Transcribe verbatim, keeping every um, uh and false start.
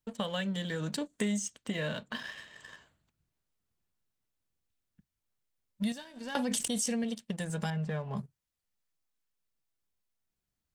falan geliyordu. Çok değişikti ya. Güzel güzel vakit geçirmelik bir dizi bence ama.